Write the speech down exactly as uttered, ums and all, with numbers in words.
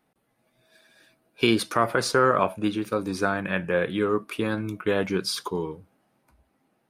He is Professor of Digital Design at the European Graduate School.